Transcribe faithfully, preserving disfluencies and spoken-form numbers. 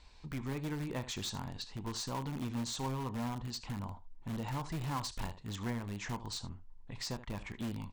be regularly exercised. He will seldom even soil around his kennel, and a healthy house pet is rarely troublesome, except after eating.